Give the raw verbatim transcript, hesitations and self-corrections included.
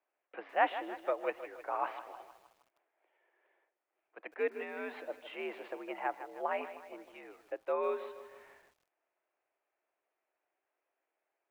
possessions, but with your gospel. With the good news of Jesus, that we can have life in you, that those